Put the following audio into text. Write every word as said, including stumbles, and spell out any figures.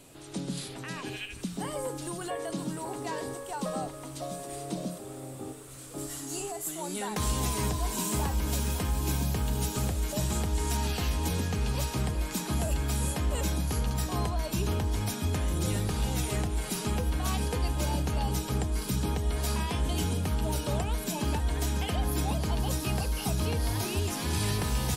Blue Ladda तो blue क्या क्या होगा? ये है स्पॉन बैग।